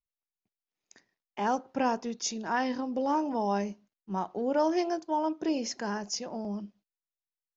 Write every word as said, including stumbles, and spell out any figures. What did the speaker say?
Elk praat út syn eigen belang wei, mar oeral hinget wol in pryskaartsje oan.